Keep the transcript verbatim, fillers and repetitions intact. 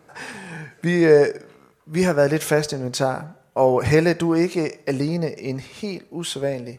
Vi, øh, vi har været lidt fast inventar, og Helle, du er ikke alene en helt usædvanlig